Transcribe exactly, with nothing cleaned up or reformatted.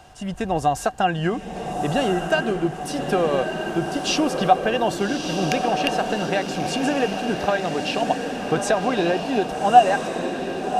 activité dans un certain lieu, eh bien, il y a des tas de, de, petites, euh, de petites choses qu'il va repérer dans ce lieu qui vont déclencher certaines réactions. Si vous avez l'habitude de travailler dans votre chambre, votre cerveau il a l'habitude d'être en alerte.